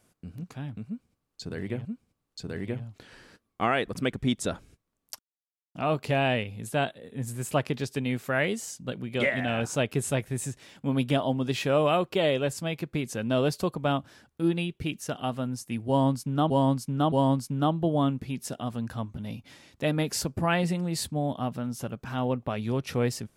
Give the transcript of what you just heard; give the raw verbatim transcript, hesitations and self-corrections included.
Mm-hmm. Okay. Mm-hmm. So there you go. Mm-hmm. So there you go. Yeah. All right, let's make a pizza. Okay, is that is this like a, just a new phrase? Like we got, yeah. you know, it's like it's like this is when we get on with the show. Okay, let's make a pizza. No, let's talk about Ooni Pizza Ovens, the world's number world's number world's number one pizza oven company. They make surprisingly small ovens that are powered by your choice of